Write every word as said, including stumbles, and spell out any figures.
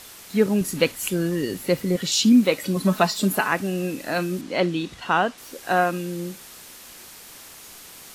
Regierungswechsel, sehr viele Regimewechsel, muss man fast schon sagen, ähm, erlebt hat. Ähm,